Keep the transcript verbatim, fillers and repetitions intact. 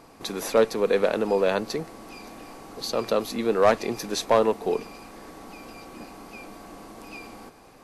to the throat of whatever animal they're hunting, or sometimes even right into the spinal cord.